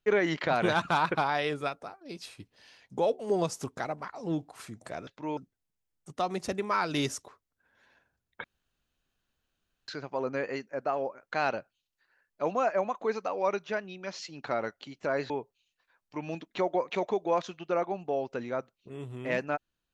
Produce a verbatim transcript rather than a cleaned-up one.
aí, cara. Exatamente, filho. Igual um monstro, cara maluco, filho, cara. Pro Totalmente animalesco. que você tá falando é, é, é da hora. Cara, é uma, é uma coisa da hora de anime, assim, cara, que traz o, pro mundo, que, eu, go- que é o que eu gosto do Dragon Ball, tá ligado? Uhum. É na,